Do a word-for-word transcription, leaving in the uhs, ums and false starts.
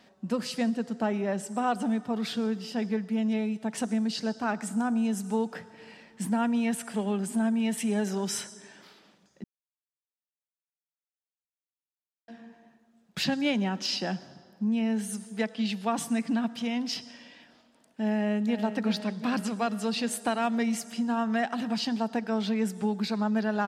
Duch Święty tutaj jest. Bardzo mnie poruszyły dzisiaj wielbienie i tak sobie myślę, tak, z nami jest Bóg, z nami jest Król, z nami jest Jezus. Przemieniać się, nie z jakichś własnych napięć, nie dlatego, że tak bardzo, bardzo się staramy i spinamy, ale właśnie dlatego, że jest Bóg, że mamy relację.